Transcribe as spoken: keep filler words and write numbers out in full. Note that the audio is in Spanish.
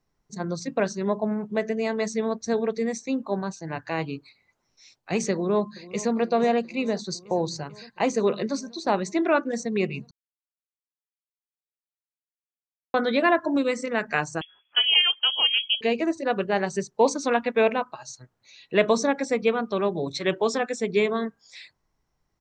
Pensando, sí, pero así mismo como me tenía a mí, así mismo seguro tiene cinco más en la calle. Ay, seguro, ese hombre todavía le escribe a su esposa. Ay, seguro. Entonces, tú sabes, siempre va a tener ese miedito. Cuando llega la convivencia en la casa, que hay que decir la verdad, las esposas son las que peor la pasan. La esposa es la que se llevan todos los boches, la esposa es la que se llevan